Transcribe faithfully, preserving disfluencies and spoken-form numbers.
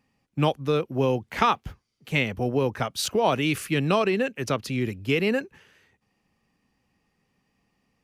not the World Cup camp or World Cup squad. If you're not in it, it's up to you to get in it.